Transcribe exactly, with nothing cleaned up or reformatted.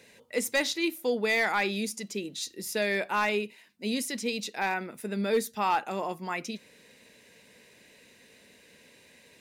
especially for where I used to teach. So I, I used to teach um, for the most part of, of my teaching